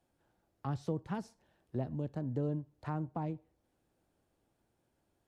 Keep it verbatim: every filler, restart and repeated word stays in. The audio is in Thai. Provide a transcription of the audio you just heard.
อาโซทัสและเมื่อท่านเดินทางไป